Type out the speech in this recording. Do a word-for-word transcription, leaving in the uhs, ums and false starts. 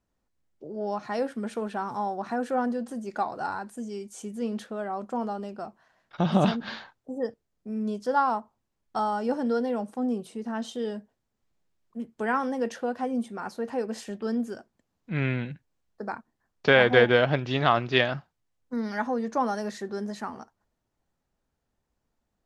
我还有什么受伤？哦，我还有受伤就自己搞的啊，自己骑自行车然后撞到那个，哈哈，以前就是你知道，呃，有很多那种风景区它是嗯不让那个车开进去嘛，所以它有个石墩子，嗯，对吧？然后对对对，很经常见。嗯，然后我就撞到那个石墩子上了。